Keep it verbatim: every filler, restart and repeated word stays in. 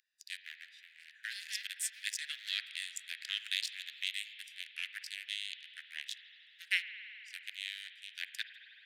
I'd say the luck is the combination of the meeting between opportunity and preparation. Okay. So can you keep that kind of